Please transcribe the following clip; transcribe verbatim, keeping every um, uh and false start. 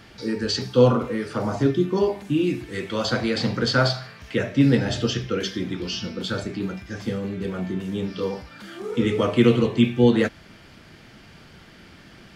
eh, del sector eh, farmacéutico y eh, todas aquellas empresas que atienden a estos sectores críticos, empresas de climatización, de mantenimiento y de cualquier otro tipo de